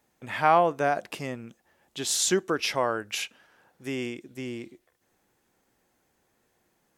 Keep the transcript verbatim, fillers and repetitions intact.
and how that can just supercharge the the